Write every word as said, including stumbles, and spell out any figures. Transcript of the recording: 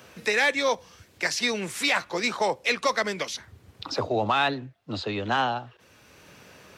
Literario que ha sido un fiasco, dijo el Coca Mendoza. Se jugó mal, no se vio nada.